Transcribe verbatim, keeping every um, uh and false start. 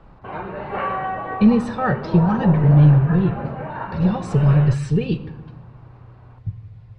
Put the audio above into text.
In his heart, he wanted to remain awake, but he also wanted to sleep.